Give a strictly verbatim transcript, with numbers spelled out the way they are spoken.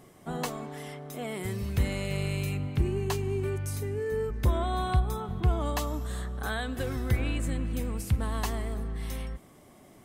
And maybe tomorrow I'm the reason you smile.